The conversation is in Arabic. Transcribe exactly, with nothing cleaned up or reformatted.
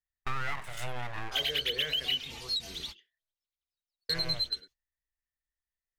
حاجة زيها كان اسمه روسميل.